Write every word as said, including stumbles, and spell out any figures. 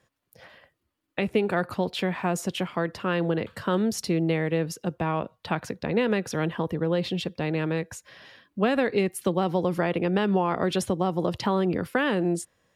I think our culture has such a hard time when it comes to narratives about toxic dynamics or unhealthy relationship dynamics, whether it's the level of writing a memoir or just the level of telling your friends.